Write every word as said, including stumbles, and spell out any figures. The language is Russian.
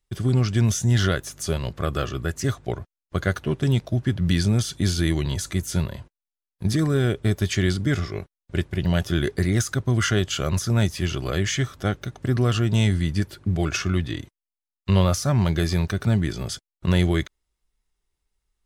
вынужден снижать цену продажи до тех пор, пока кто-то не купит бизнес из-за его низкой цены. Делая это через биржу, предприниматель резко повышает шансы найти желающих, так как предложение видит больше людей. Но на сам магазин, как на бизнес, на его